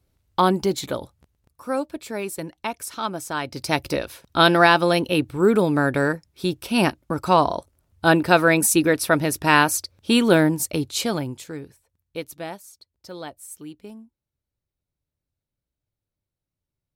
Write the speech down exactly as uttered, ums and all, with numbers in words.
On Digital, Crowe portrays an ex-homicide detective unraveling a brutal murder he can't recall. Uncovering secrets from his past, he learns a chilling truth. It's best to let sleeping